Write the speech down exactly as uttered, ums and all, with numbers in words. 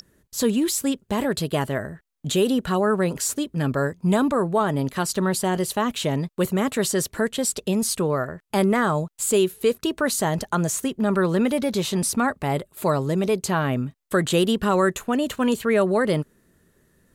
so you sleep better together. J D Power ranks Sleep Number number one in customer satisfaction with mattresses purchased in-store. And now, save fifty percent on the Sleep Number Limited Edition Smart Bed for a limited time. For J D Power twenty twenty-three award in